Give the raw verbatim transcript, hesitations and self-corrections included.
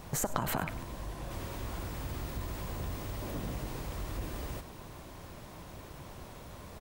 الثقافة.